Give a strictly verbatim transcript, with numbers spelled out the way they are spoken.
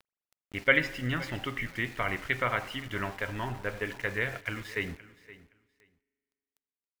Les Palestiniens sont occupés par les préparatifs de l'enterrement d'Abdelkader al-Husseini.